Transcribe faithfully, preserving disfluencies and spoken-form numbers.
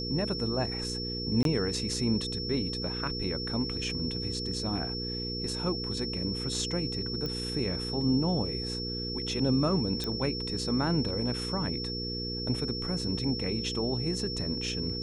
Nevertheless, near as he seemed to be to the happy accomplishment of his desire, his hope was again frustrated with a fearful noise, which in a moment awaked his Amanda in a fright, and for the present engaged all his attention.